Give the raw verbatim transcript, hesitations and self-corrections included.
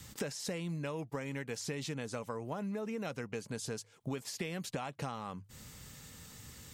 The same no-brainer decision as over one million other businesses with Stamps dot com.